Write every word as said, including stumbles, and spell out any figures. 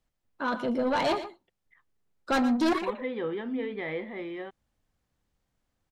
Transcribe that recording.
Ờ, kiểu kiểu vậy á. Còn chứ. Ủa thí dụ giống như vậy thì